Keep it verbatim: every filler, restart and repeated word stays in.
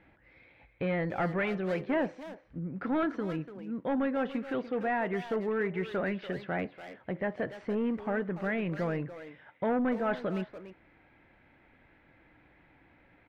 And our brains are like, yes, constantly. Oh my gosh, you feel so bad. You're so worried. You're so anxious, right? Like that's that same part of the brain going, oh my gosh, let me